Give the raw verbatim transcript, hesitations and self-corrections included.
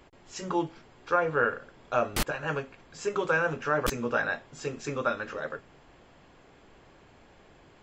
single driver, um, dynamic, single dynamic driver, single dynamic, sing, single dynamic driver.